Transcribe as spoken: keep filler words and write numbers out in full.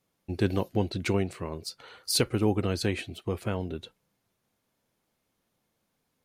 did not want to join France, separate organizations were founded.